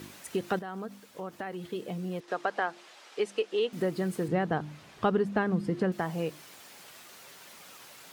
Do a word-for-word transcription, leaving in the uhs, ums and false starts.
इसकी क़दामत और तारीख़ी अहमियत का पता इसके एक दर्जन से ज़्यादा कब्रिस्तानों से चलता है।